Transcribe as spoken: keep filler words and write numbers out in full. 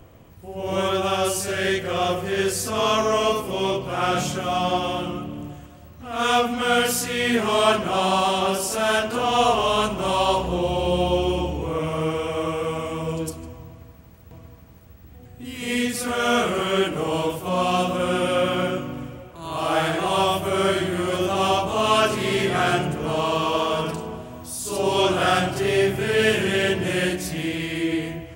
For the sake of his sorrowful passion, have mercy on us and on the whole world. Eternal Father, I offer you the body and blood, soul and divinity,